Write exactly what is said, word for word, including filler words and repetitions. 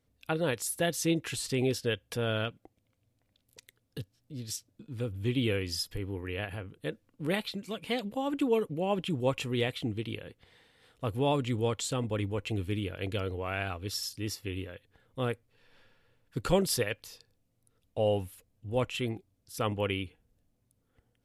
I don't know. It's that's interesting, isn't it? Uh, it you just the videos people react have and reactions like how? Why would you want? Why would you watch a reaction video? Like, why would you watch somebody watching a video and going, "Wow, this this video"? Like, the concept of watching somebody